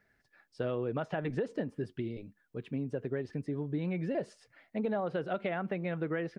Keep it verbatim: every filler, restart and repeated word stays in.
So it must have existence, this being, which means that the greatest conceivable being exists. And Ganello says, okay, I'm thinking of the greatest